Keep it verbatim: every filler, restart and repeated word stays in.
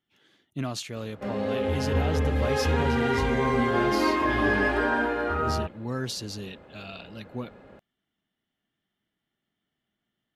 in Australia, Paul? Is it as divisive as it is here in the U S? Um, is it worse? Is it uh, like what?